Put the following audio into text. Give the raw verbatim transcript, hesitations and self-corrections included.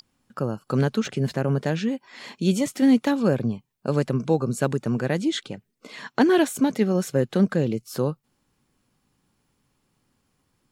В комнатушке на втором этаже единственной таверне в этом богом забытом городишке она рассматривала свое тонкое лицо,